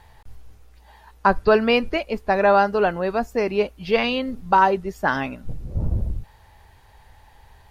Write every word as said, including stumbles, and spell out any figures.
Actualmente está grabando la nueva serie Jane by Design.